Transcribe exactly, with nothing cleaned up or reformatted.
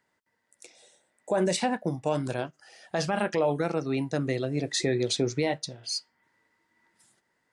Quan deixà de compondre, es va recloure reduint també la direcció i els seus viatges.